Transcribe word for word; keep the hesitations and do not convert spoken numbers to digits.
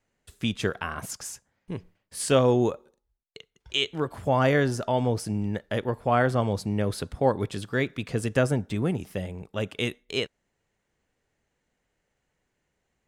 feature asks. Hmm. So it requires almost n- it requires almost no support, which is great because it doesn't do anything. Like it it